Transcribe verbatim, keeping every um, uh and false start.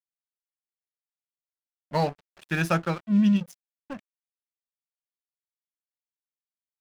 Bon, je te laisse encore une minute.